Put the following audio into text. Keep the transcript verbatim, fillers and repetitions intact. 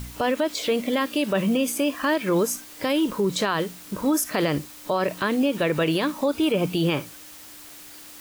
पर्वत श्रृंखला के बढ़ने से हर रोज कई भूचाल, भूस्खलन और अन्य गड़बड़ियां होती रहती हैं।